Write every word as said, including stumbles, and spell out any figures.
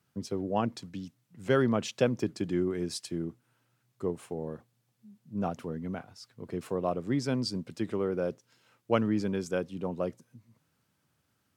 And so want to be very much tempted to do is to go for not wearing a mask, okay, for a lot of reasons. In particular, that one reason is that you don't like